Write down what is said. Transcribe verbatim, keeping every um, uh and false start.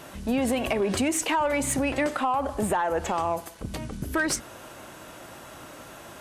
using a reduced calorie sweetener called xylitol. First,